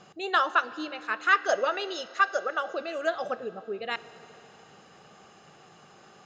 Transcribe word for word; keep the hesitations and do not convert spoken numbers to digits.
นี่น้องฟังพี่ไหมคะถ้าเกิดว่าไม่มีถ้าเกิดว่าน้องคุยไม่รู้เรื่องเอาคนอื่นมาคุยก็ได้